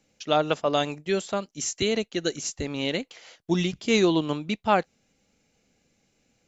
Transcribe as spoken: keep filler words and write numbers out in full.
sonuçlarla falan gidiyorsan isteyerek ya da istemeyerek bu likya yolunun bir parçası